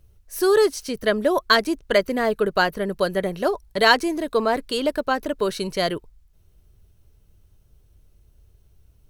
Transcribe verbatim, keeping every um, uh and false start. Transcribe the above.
సూరజ్ చిత్రంలో అజిత్ ప్రతినాయకుడు పాత్రను పొందడంలో రాజేంద్ర కుమార్ కీలక పాత్ర పోషించారు.